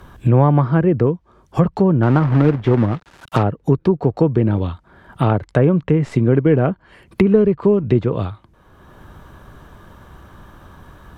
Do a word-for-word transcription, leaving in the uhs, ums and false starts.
ᱱᱚᱣᱟ ᱢᱟᱦᱟ ᱨᱮᱫᱚ ᱦᱚᱲᱠᱚ ᱱᱟᱱᱟ ᱦᱩᱱᱟᱹᱨ ᱡᱚᱢᱟᱜ ᱟᱨ ᱩᱛᱩ ᱠᱚᱠᱚ ᱵᱮᱱᱟᱣᱟ ᱟᱨ ᱛᱟᱭᱚᱢᱛᱮ ᱥᱤᱸᱜᱟᱹᱲ ᱵᱮᱲᱟ ᱴᱤᱞᱟᱹ ᱨᱮᱠᱚ ᱫᱮᱡᱚᱜᱼᱟ ᱾